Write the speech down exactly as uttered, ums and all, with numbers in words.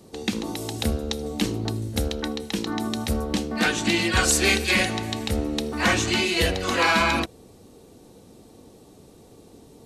Každý na světě, každý je tu rád.